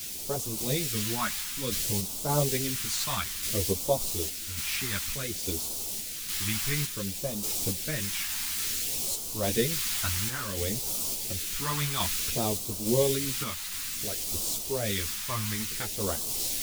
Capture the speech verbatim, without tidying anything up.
Presently, the white flood comes bounding into sight over bosses and sheer places, leaping from bench to bench, spreading and narrowing, and throwing off clouds of whirling dust like the spray of foaming cataracts.